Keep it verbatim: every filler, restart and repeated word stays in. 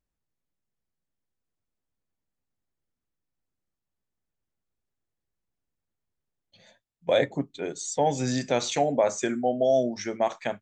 Bah écoute, euh, sans hésitation, bah, c'est le moment où je marque un